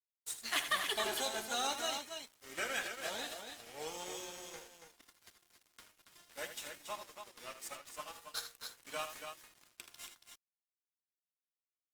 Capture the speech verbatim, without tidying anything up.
Öyle mi? Evet. Ooo. Ben kendim baktım. Ya bir saat bak. Bir an bir an.